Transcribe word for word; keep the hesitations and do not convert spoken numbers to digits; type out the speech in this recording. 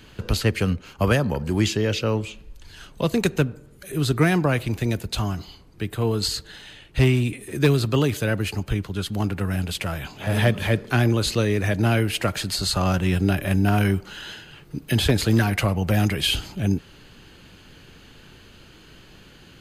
The perception of our mob, do we see ourselves? Well, I think at the it was a groundbreaking thing at the time because he there was a belief that Aboriginal people just wandered around Australia, had had aimlessly, it had no structured society and no, and no, essentially no tribal boundaries. And